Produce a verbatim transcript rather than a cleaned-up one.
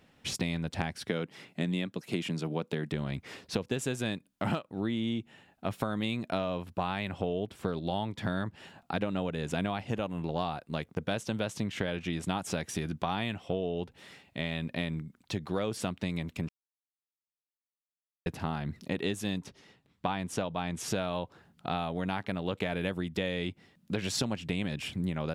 understand the tax code and the implications of what they're doing. So if this isn't reaffirming of buy and hold for long term, I don't know what is. I know I hit on it a lot. Like, the best investing strategy is not sexy. It's buy and hold and and to grow something and control the time. It isn't buy and sell, buy and sell. Uh, we're not going to look at it every day. There's just so much damage, you know, that